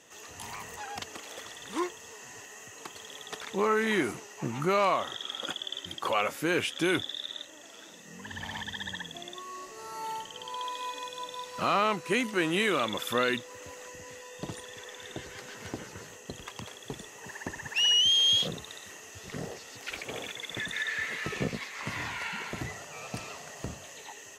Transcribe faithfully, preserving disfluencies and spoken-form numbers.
What are you? A gar. Quite a fish, too. I'm keeping you, I'm afraid.